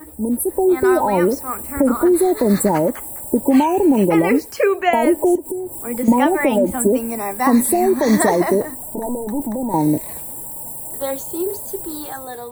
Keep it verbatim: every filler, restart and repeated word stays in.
Municipality Ayukt Khurkunja Panchayat, Kumar Mangalam, and there's two beds. We're discovering something in our bathroom. There seems to be a little